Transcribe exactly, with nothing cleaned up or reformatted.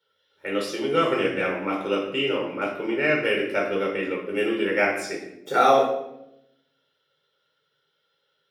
Ai nostri microfoni abbiamo Marco D'Alpino, Marco Minerva e Riccardo Capello. Benvenuti ragazzi. Ciao.